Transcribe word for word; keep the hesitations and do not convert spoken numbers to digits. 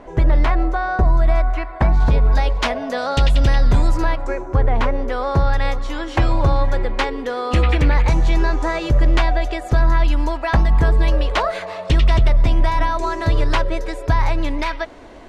In a Lambo that drip that shit like candles, and I lose my grip with a handle, and I choose you over the bando. You keep my engine on fire, you could never guess well how you move around the curves make me ooh. You got that thing that I want, or your love hit the spot and you never